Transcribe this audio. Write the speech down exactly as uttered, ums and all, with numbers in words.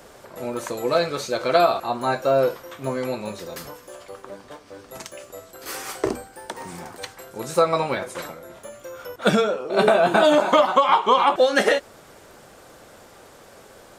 俺そう、同い年だから甘えた飲み物飲んじゃダメ。うん、おじさんが飲むやつだからね。骨